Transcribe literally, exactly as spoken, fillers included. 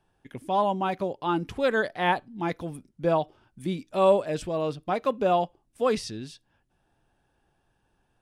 You can follow Michael on Twitter at Michael Bell V O, as well as Michael Bell Voices.